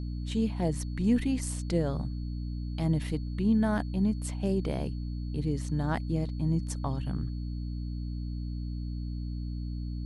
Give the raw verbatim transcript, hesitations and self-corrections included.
She has beauty still, and if it be not in its heyday, it is not yet in its autumn.